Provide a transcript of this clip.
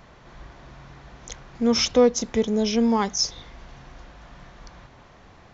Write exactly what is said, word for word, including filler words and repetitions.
ну что теперь нажимать